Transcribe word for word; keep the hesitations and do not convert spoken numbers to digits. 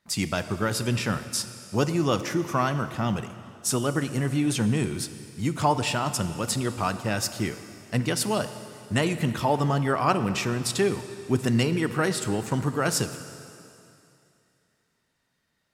To you by Progressive Insurance. Whether you love true crime or comedy, celebrity interviews or news, you call the shots on what's in your podcast queue. And guess what? Now you can call them on your auto insurance too with the Name Your Price tool from Progressive.